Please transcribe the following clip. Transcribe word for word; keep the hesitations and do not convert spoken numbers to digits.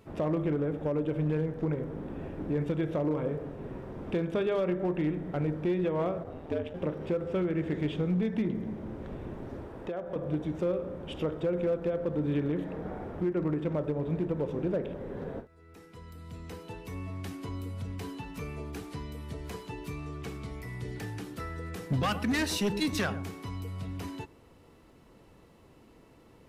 चालू केलेलं आहे. कॉलेज ऑफ इंजिनिअरिंग पुणे यांचं ते चालू आहे. त्यांचा जेव्हा रिपोर्ट येईल आणि ते जेव्हा त्या स्ट्रक्चरचं व्हेरिफिकेशन देतील, त्या पद्धतीचं स्ट्रक्चर किंवा त्या पद्धतीची लिफ्ट पी डब्ल्यू डीच्या माध्यमातून तिथं बसवली जाईल. बातम्या शेतीच्या